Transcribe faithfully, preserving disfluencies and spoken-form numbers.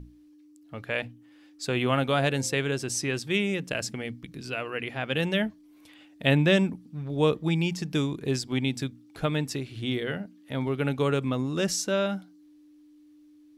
Okay, so you want to go ahead and save it as a C S V. It's asking me because I already have it in there. And then what we need to do is we need to come into here and we're going to go to Melissa